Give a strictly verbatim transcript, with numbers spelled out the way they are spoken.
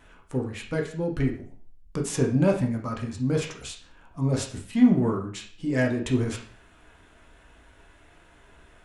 for respectable people, but said nothing about his mistress, unless the few words he added to his